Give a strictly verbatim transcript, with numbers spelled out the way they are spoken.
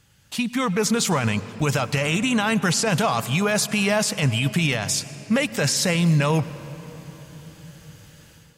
Keep your business running with up to eighty-nine percent off U S P S and U P S. Make the same no